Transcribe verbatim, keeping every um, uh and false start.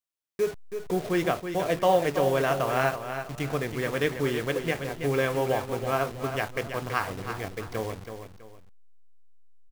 กูคุยกับพวกไอ้โต้งไอ้โจไว้แล้วแต่ว่าจริงๆคนอื่นกูยังไม่ได้คุยไม่ได้เนี่ยกูเลยมาบอกมึงว่ามึงอยากเป็นคนถ่ายหรือมึงอยากเป็นโจร